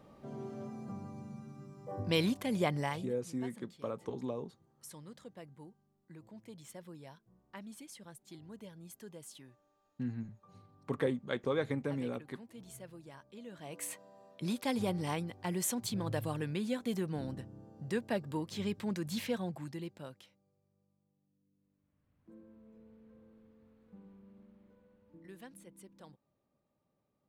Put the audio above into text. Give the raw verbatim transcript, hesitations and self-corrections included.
Mais l'Italian Line, qui est así de que para todos lados. Son autre paquebot, le Comté di Savoia, a misé sur un style moderniste audacieux. Mm-hmm. Porque hay, hay todavía gente de mi edad que... Avec le Comté di Savoia et le Rex, l'Italian Line a le sentiment d'avoir le meilleur des deux mondes. Deux paquebots qui répondent aux différents goûts de l'époque. Le vingt-sept septembre